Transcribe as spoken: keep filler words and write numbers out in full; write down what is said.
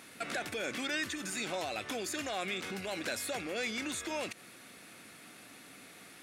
Da Pan, durante o desenrola com o seu nome, o nome da sua mãe e nos conte.